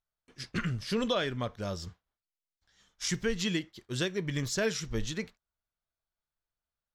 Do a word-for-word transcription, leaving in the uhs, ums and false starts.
şunu da ayırmak lazım. Şüphecilik, özellikle bilimsel şüphecilik